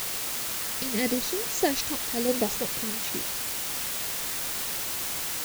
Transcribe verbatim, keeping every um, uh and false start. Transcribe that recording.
In addition, such top talent does not come cheap.